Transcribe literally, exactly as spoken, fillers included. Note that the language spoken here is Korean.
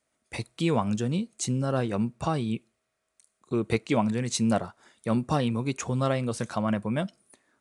백기 왕전이 진나라 연파 이, 그 백기 왕전이 진나라, 연파 이목이 조나라인 것을 감안해 보면